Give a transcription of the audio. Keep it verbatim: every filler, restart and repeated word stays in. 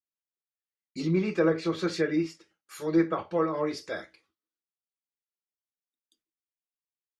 Il milite à l'Action socialiste fondée par Paul Henri Spaak.